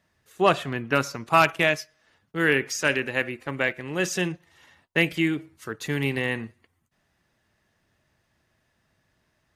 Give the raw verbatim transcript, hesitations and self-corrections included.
Flusham and Dustin podcast. We're excited to have you come back and listen. Thank you for tuning in.